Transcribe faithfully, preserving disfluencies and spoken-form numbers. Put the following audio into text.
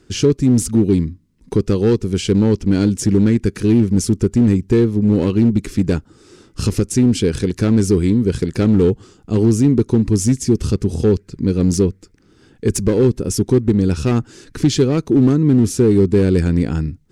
שוטים סגורים, כותרות ושמות מעל צילומי תקריב מסוטטים היטב ומוארים בקפידה. חפצים שחלקם מזוהים וחלקם לא, ארוזים בקומפוזיציות חתוכות, מרמזות. אצבעות עסוקות במלאכה, כפי שרק אומן מנוסה יודע להניען.